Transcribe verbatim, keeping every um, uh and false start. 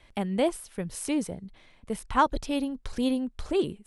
And this from Susan, this palpitating, pleading please.